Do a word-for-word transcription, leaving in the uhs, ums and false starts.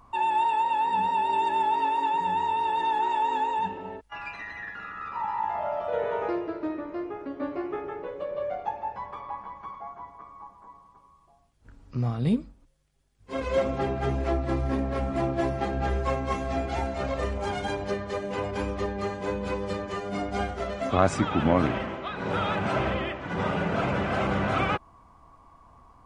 Molim? Pasiku, molim.